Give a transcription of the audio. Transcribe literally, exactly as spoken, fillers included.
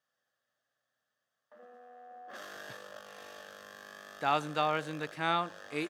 one thousand dollars in the account, eight